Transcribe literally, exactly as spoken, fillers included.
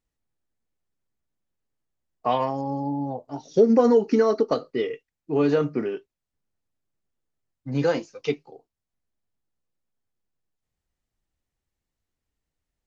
あーあ、本場の沖縄とかって、ゴーヤチャンプルー苦いんですか結構？